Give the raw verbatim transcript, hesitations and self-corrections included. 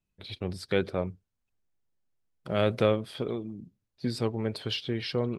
Eigentlich nur das Geld haben. Äh, da, f- dieses Argument verstehe ich schon.